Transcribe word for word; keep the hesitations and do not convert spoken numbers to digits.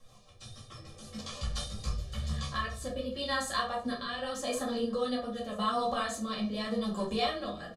At sa Pilipinas, apat na araw sa isang linggo na pagtatrabaho para sa mga empleyado ng gobyerno.